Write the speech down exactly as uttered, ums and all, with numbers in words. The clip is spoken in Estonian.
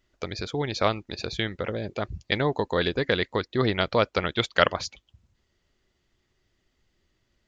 suunise andmises ümber veenda ja nõukogu oli tegelikult juhina toetanud just Kärmast.